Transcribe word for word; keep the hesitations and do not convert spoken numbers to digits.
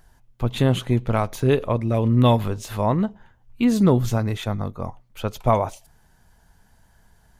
Po ciężkiej pracy odlał nowy dzwon i znów zaniesiono go przed pałac.